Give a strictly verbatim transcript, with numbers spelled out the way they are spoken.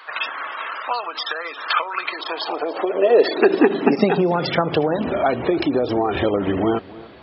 All I would say is totally consistent with who Putin is. You think he wants Trump to win? I think he doesn't want Hillary to win.